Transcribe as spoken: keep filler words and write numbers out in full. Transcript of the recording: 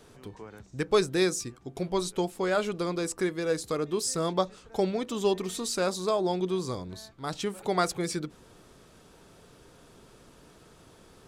Depois desse, o compositor foi ajudando a escrever a história do samba com muitos outros sucessos ao longo dos anos. Martinho ficou mais conhecido